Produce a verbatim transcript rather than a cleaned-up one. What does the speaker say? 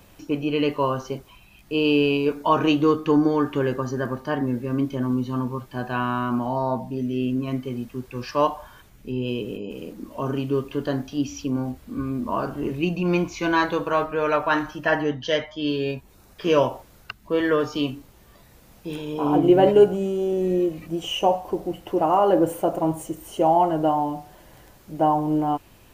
spedire le cose e ho ridotto molto le cose da portarmi, ovviamente non mi sono portata mobili, niente di tutto ciò e ho ridotto tantissimo, mm, ho ridimensionato proprio la quantità di oggetti che ho, quello sì. A E... livello di, di shock culturale, questa transizione da, da un